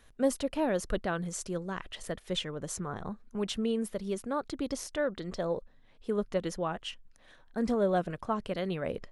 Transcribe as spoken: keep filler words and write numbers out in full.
Mister Kara has put down his steel latch, said Fisher with a smile, which means that he is not to be disturbed until... He looked at his watch. Until eleven o'clock at any rate.